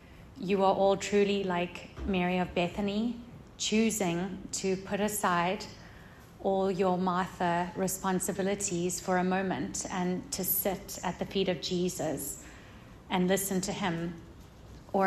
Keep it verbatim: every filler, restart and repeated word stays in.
You are all truly like Mary of Bethany, choosing to put aside all your Martha responsibilities for a moment and to sit at the feet of Jesus and listen to him.